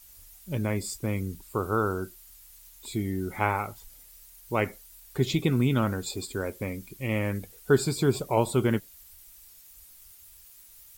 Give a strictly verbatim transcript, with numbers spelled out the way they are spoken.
a nice thing for her to have, like, because she can lean on her sister, I think, and her sister's also going to